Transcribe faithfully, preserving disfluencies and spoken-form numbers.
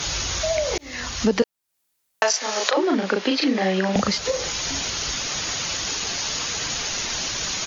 Вода красного дома накопительная емкость.